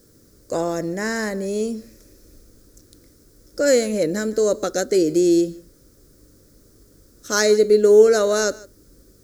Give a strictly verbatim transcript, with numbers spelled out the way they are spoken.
ก่อนหน้านี้ก็ยังเห็นทำตัวปกติดีใครจะไปรู้แล้วว่า